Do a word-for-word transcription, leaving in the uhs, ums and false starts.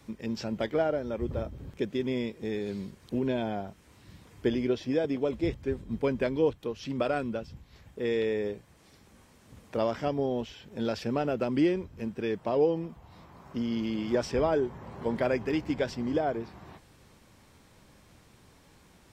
En Santa Clara, en la ruta que tiene eh, una peligrosidad igual que este, un puente angosto, sin barandas. Eh, trabajamos en la semana también entre Pavón y, y Aceval con características similares.